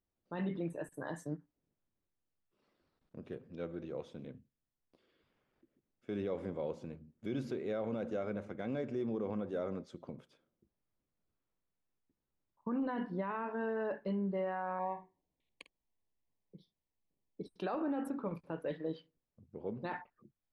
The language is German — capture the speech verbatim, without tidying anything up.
mein Lieblingsessen essen. Okay, da würde ich auch so nehmen. Würde ich auf jeden Fall auch so nehmen. Würdest du eher hundert Jahre in der Vergangenheit leben oder hundert Jahre in der Zukunft? hundert Jahre in der, ich, ich glaube in der Zukunft tatsächlich. Warum? Ja.